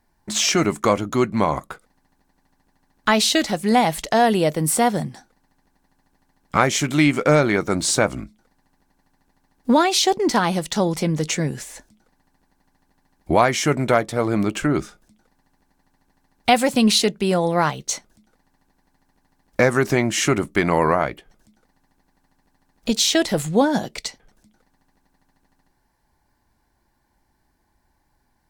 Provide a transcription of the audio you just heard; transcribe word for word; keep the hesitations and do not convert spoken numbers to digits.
Should have got a good mark. I should have left earlier than seven. I should leave earlier than seven. Why shouldn't I have told him the truth? Why shouldn't I tell him the truth? Everything should be all right. Everything should have been all right. It should have worked.